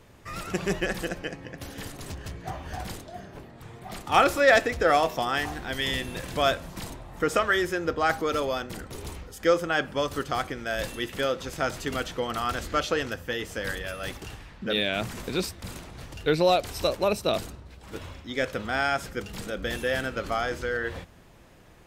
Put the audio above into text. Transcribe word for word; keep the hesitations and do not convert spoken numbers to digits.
Honestly, I think they're all fine. I mean, but for some reason, the Black Widow one, Skills and I both were talking that we feel it just has too much going on, especially in the face area. Like, the, yeah, it just there's a lot, a lot of stuff. You got the mask, the, the bandana, the visor.